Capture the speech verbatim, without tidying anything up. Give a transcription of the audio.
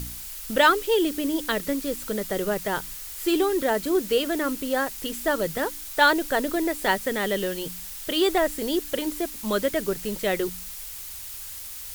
బ్రాహ్మీ లిపిని అర్థం చేసుకున్న తరువాత, సిలోన్ రాజు దేవనాంపియా తిస్సా వద్ద తాను కనుగొన్న శాసనాలలోని ప్రియదాసిని ప్రిన్సెప్ మొదట గుర్తించాడు.